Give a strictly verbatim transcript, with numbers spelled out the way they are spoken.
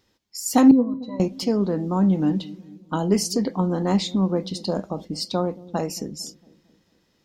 Samuel J. Tilden Monument are listed on the National Register of Historic Places.